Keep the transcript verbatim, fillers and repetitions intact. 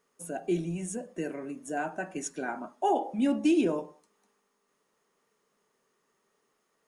Elise terrorizzata che esclama: "Oh, mio Dio!